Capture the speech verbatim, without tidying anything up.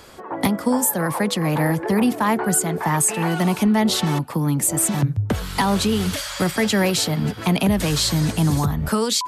and cools the refrigerator thirty-five percent faster than a conventional cooling system. L G, refrigeration and innovation in one. Cool